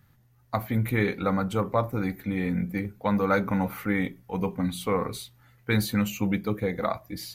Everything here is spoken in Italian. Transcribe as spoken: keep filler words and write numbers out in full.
Affinché la maggior parte dei clienti, quando leggono free od open source, pensino subito che è gratis.